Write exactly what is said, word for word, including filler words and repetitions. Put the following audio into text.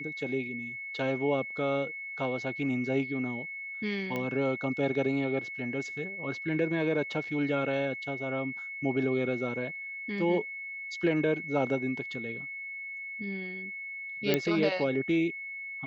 तक चलेगी नहीं, चाहे वो आपका कावासाकी निंजा ही क्यों ना हो। हम्म। और कंपेयर करेंगे अगर स्प्लेंडर से, और स्प्लेंडर में अगर अच्छा फ्यूल जा रहा है, अच्छा सारा मोबिल वगैरह जा रहा है, हम्म। तो हम्म। स्प्लेंडर ज़्यादा दिन तक चलेगा। हम्म, ये वैसे तो ही है है। क्वालिटी।